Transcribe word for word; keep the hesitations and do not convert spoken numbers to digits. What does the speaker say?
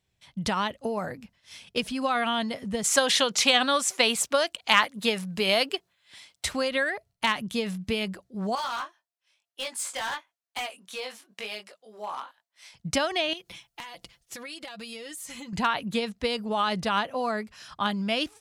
dot org. If you are on the social channels, Facebook at Give Big, Twitter at Give Big W A, Insta at Give Big W A. Donate at three w s dot give big w a dot org on May